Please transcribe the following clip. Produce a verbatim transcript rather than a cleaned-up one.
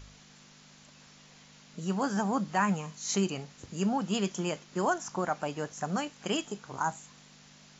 Его зовут Даня Ширин, ему девять лет, и он скоро пойдет со мной в третий класс.